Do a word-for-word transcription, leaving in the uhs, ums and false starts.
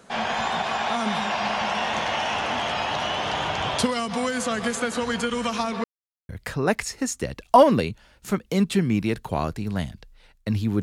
Um, to our boys, I guess that's what we did all the hard work. Collects his debt only from intermediate quality land, and he would